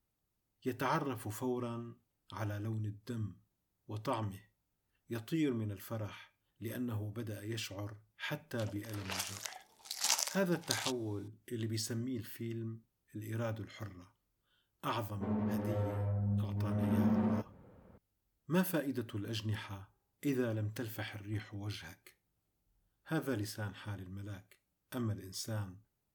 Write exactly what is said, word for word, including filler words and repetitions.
يتعرف فوراً على لون الدم وطعمه، يطير من الفرح لأنه بدأ يشعر حتى بألم الجرح. هذا التحول اللي بيسميه الفيلم الإرادة الحرة أعظم هدية أعطانا إياها الله. ما فائدة الأجنحة إذا لم تلفح الريح وجهك؟ هذا لسان حال الملاك، أما الإنسان